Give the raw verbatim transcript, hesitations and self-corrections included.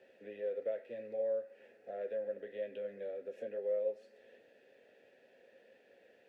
the uh, the back end more. Uh, then we're going to begin doing uh, the fender wells.